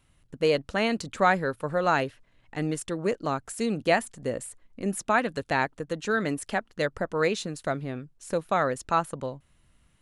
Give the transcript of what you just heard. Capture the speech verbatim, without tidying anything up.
But they had planned to try her for her life, and Mister Whitlock soon guessed this, in spite of the fact that the Germans kept their preparations from him so far as possible.